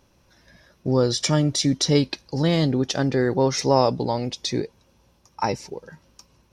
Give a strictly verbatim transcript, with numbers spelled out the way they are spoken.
was trying to take land which under Welsh law belonged to Ifor.